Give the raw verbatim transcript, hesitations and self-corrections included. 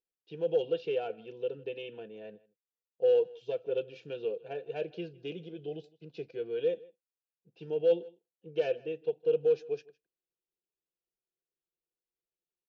T-Mobile da şey abi, yılların deneyimi hani yani. O tuzaklara düşmez o. Her herkes deli gibi dolu spin çekiyor böyle. T-Mobile geldi, topları boş boş